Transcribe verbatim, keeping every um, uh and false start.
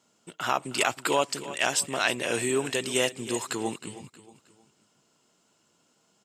haben die Abgeordneten erstmal eine Erhöhung der Diäten durchgewunken.